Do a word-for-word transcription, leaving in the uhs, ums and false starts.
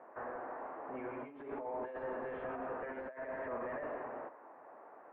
You usually hold this position for thirty seconds to a minute.